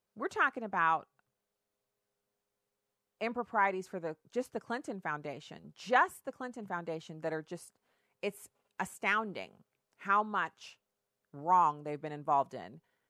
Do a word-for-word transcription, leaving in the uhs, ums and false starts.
we're talking about improprieties for the just the Clinton Foundation, just the Clinton Foundation that are just, it's astounding how much wrong they've been involved in.